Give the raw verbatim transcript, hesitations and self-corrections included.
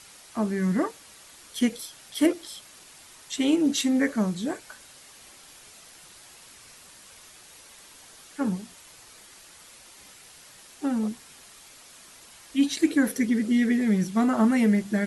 alıyorum. Kek, kek şeyin içinde kalacak. Tamam. Tamam. İçli köfte gibi diyebilir miyiz? Bana ana yemekler